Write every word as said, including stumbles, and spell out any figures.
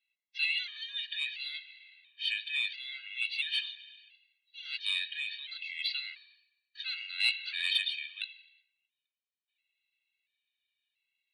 怎样安慰对方，使对方容易接受，化解对方的沮丧，看来才是学问。